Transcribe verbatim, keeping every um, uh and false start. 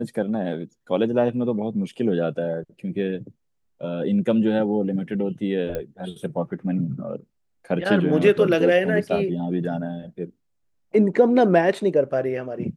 Manage करना है। College life में तो बहुत मुश्किल हो जाता है, क्योंकि इनकम जो है वो लिमिटेड होती है, घर से पॉकेट मनी, और खर्चे यार जो है मुझे तो मतलब लग रहा है दोस्तों ना के कि साथ यहाँ भी जाना है फिर। इनकम ना मैच नहीं कर पा रही है हमारी।